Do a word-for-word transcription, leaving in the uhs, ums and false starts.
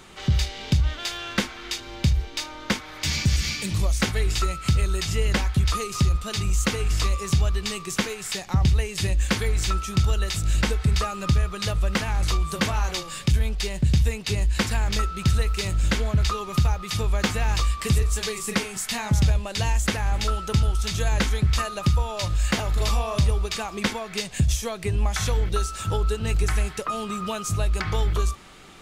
Incarceration, illegit occupation, police station is what the niggas facing. I'm blazing, grazing through bullets, looking down the barrel of a nozzle, the bottle, drinking, thinking, time it be clicking. Wanna glorify before I die, cause it's a race against time. Spend my last time on the motion dry, drink Telefall, alcohol, yo, it got me bugging, shrugging my shoulders. Older niggas ain't the only ones slugging boulders.